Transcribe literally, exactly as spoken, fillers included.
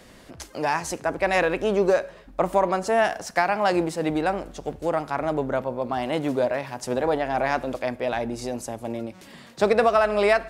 nggak asik. Tapi kan R R Q juga performancenya sekarang lagi bisa dibilang cukup kurang karena beberapa pemainnya juga rehat. Sebenarnya banyak yang rehat untuk M P L I D Season tujuh ini. So kita bakalan ngelihat